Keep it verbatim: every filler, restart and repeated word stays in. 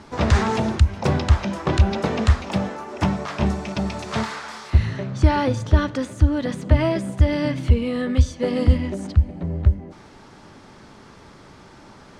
Ja, ich glaub, dass du das Beste für mich willst.